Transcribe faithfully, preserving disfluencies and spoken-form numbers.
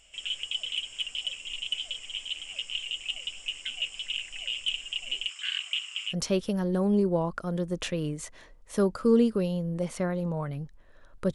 And taking a lonely walk under the trees, so coolly green this early morning, but